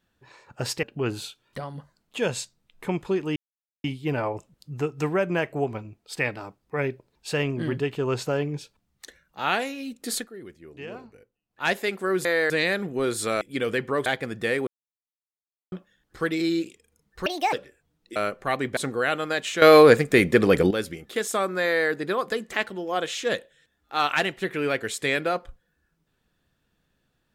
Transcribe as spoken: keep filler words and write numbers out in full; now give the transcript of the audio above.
a state was dumb, just completely, you know, the the redneck woman stand up, right, saying mm. ridiculous things. I disagree with you a yeah. little bit. I think Roseanne was, uh, you know, they broke back in the day with pretty, pretty good. Uh, probably back some ground on that show. I think they did like a lesbian kiss on there. They did. They tackled a lot of shit. Uh, I didn't particularly like her stand up.